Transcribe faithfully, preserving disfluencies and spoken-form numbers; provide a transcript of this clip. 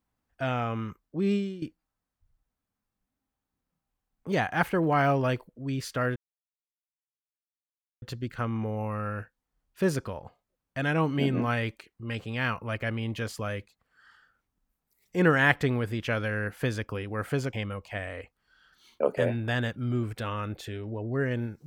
um, we, yeah, after a while, like we started to become more physical. And I don't mean mm-hmm. like making out, like, I mean, just like interacting with each other physically, where physical came okay. Okay. And then it moved on to, well, we're in,